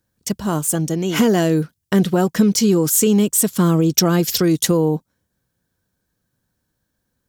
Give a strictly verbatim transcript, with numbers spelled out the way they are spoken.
to pass underneath. Hello, and welcome to your scenic safari drive-through tour.